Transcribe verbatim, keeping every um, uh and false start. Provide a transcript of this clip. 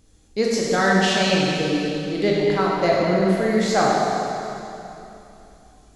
It's a darn shame, Phoebe, you didn't count that room for yourself.